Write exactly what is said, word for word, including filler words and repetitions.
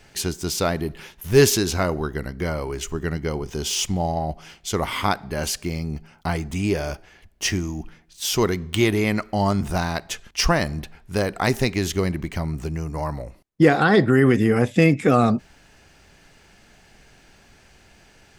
has decided this is how we're going to go, is we're going to go with this small sort of hot desking idea to sort of get in on that trend that I think is going to become the new normal. Yeah, I agree with you. I think um,